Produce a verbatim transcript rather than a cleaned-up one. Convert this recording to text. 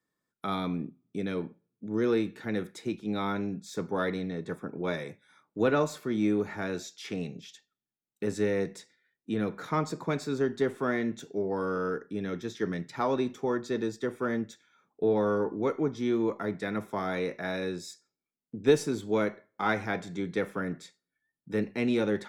um, you know, really kind of taking on sobriety in a different way. What else for you has changed? Is it, you know, consequences are different, or, you know, just your mentality towards it is different? Or what would you identify as, this is what I had to do different than any other